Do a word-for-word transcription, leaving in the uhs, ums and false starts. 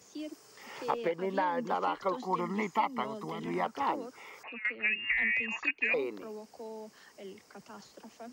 Appena naraka con ne tata tu anni a tal. Che al principio provocò la catastrofe.